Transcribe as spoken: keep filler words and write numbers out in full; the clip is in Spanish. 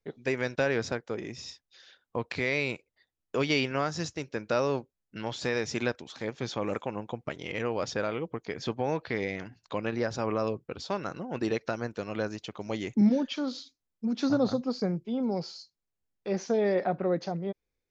De inventario, exacto. Y s- ok. Oye, ¿y no has este, intentado, no sé, decirle a tus jefes o hablar con un compañero o hacer algo? Porque supongo que con él ya has hablado en persona, ¿no? O directamente, o no le has dicho como, oye, Muchos, muchos de ajá, nosotros sentimos ese aprovechamiento